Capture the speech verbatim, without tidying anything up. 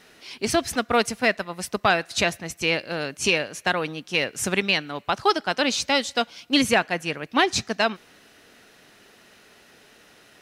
И, собственно, против этого выступают, в частности, те сторонники современного подхода, которые считают, что нельзя кодировать мальчика, да,